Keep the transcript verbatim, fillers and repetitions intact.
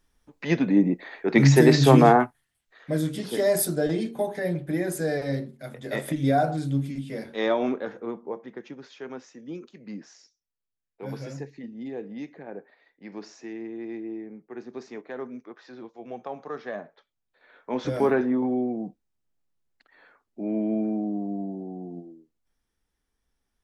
entupido de, de- eu tenho que Entendi. selecionar. Mas o que que é isso daí? Qual que é a empresa? É a- É, afiliados do que que é? é um, é- o o aplicativo se chama-se Linkbiz. Então você se Aham. afilia ali, cara, e você, por exemplo, assim, eu quero, eu preciso, eu vou montar um projeto. Vamos supor Ah, ali o, o